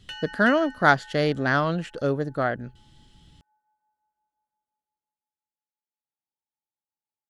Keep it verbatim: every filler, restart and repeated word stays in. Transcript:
The Colonel and Crossjay lounged over the garden.